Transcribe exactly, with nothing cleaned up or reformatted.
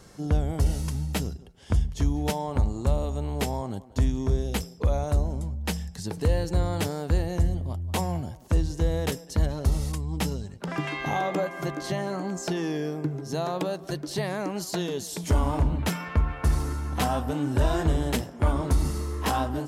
Learn good, but you wanna love and wanna do it well. Cause if there's none of it, what on earth is there to tell? But all but the chances, all but the chances strong. I've been learning it wrong, I've been